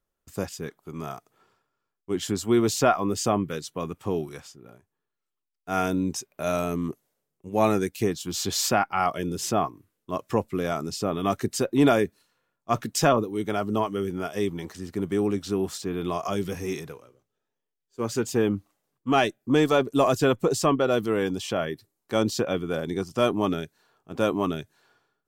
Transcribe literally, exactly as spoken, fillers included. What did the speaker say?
pathetic than that, which was we were sat on the sunbeds by the pool yesterday, and um, one of the kids was just sat out in the sun, like properly out in the sun, and I could, t- you know, I could tell that we were going to have a nightmare with him that evening because he's going to be all exhausted and like overheated or whatever. So I said to him, mate, move over. Like I said, I put a sunbed over here in the shade. Go and sit over there. And he goes, I don't want to. I don't want to.